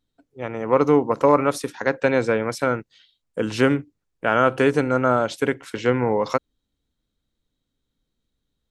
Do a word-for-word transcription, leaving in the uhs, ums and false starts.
يعني برضو بطور نفسي في حاجات تانية زي مثلا الجيم. يعني انا ابتديت ان انا اشترك في جيم واخدت